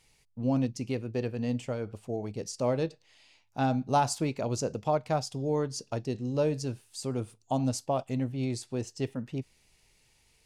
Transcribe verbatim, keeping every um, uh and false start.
wanted to give a bit of an intro before we get started. Um, last week I was at the Podcast Awards. I did loads of sort of on the spot interviews with different people.